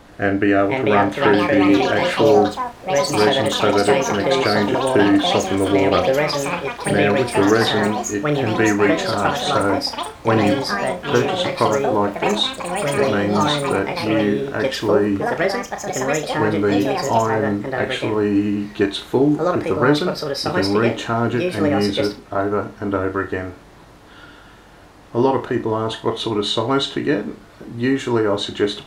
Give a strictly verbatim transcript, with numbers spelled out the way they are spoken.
and be able and to be run able through the, the actual resin, resin so that it can exchange it to soften the water. Now with the resin it can be recharged, so when you purchase a product like this, it means that you actually, when the iron actually gets full with the resin, you can recharge it and use it over and over again. A lot of people ask what sort of size to get. Usually I suggest